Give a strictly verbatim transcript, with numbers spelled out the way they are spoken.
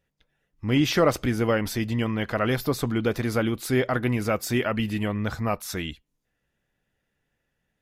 Мы еще раз призываем Соединенное Королевство соблюдать резолюции Организации Объединенных Наций.